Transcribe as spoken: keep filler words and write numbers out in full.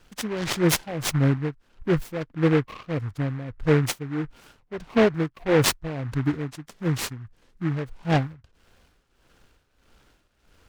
situation is house-made would reflect little credit on my pains for you, would hardly correspond to the education you have had.